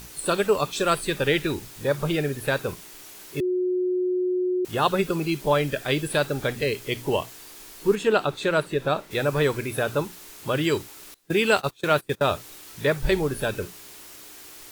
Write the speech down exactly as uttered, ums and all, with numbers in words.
సగటు అక్షరాస్యత రేటు డెబ్బై ఎనిమిది శాతం, యాభై తొమ్మిది పాయింట్ ఐదు శాతం కంటే ఎక్కువ. పురుషుల అక్షరాస్యత ఎనభై ఒకటి శాతం మరియు స్త్రీల అక్షరాస్యత డెబ్బై మూడు శాతం.